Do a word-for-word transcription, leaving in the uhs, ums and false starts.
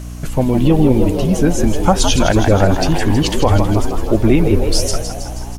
Formulierungen wie diese sind fast schon eine Garantie für nicht vorhandenes Problembewusstsein.